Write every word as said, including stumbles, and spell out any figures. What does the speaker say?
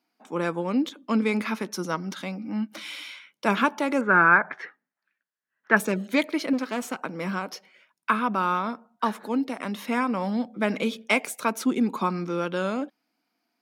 wo der wohnt, und wir einen Kaffee zusammen trinken, da hat der gesagt, dass er wirklich Interesse an mir hat, aber aufgrund der Entfernung, wenn ich extra zu ihm kommen würde,